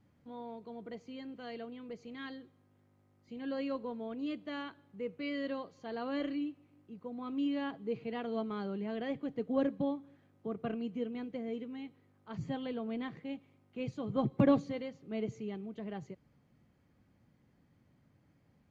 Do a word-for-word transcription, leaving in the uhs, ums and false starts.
Como, como presidenta de la Unión Vecinal, si no lo digo como nieta de Pedro Salaberry y como amiga de Gerardo Amado. Les agradezco este cuerpo por permitirme, antes de irme, hacerle el homenaje que esos dos próceres merecían. Muchas gracias.